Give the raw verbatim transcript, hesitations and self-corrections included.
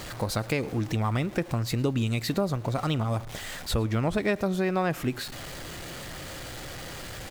cosas que últimamente están siendo bien exitosas, son cosas animadas. So, yo no sé qué está sucediendo a Netflix.